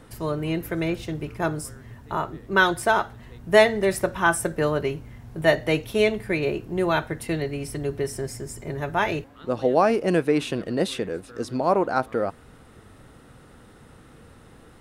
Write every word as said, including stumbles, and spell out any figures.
and the information becomes uh, mounts up, then there's the possibility that they can create new opportunities and new businesses in Hawaii. The Hawaii Innovation Initiative is modeled after a